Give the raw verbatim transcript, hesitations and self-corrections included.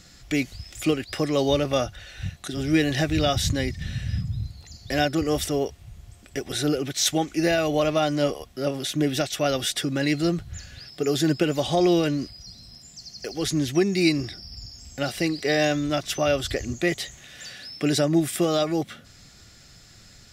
big flooded puddle or whatever, because it was raining heavy last night, and I don't know if the, it was a little bit swampy there or whatever, and there, there was, maybe that's why there was too many of them, but it was in a bit of a hollow and it wasn't as windy, and, and I think um, that's why I was getting bit. But as I moved further up,